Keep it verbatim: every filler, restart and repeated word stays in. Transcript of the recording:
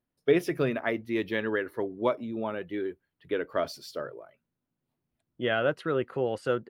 basically an idea generator for what you want to do to get across the start line. Yeah, that's really cool. So